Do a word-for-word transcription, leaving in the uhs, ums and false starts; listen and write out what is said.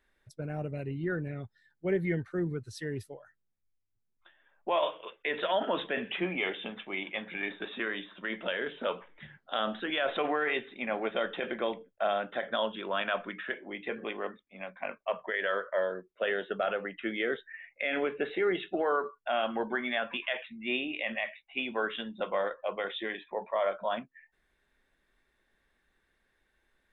It's been out about a year now. What have you improved with the Series four? Well, it's almost been two years since we introduced the Series three players. So, um, so yeah, so we're, it's, you know, with our typical uh, technology lineup, we tri we typically, you know, kind of upgrade our, our players about every two years. And with the Series four, um, we're bringing out the X D and X T versions of our, of our Series four product line.